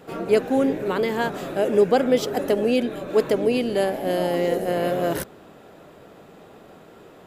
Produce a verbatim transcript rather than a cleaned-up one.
يكون معناها نبرمج التمويل والتمويل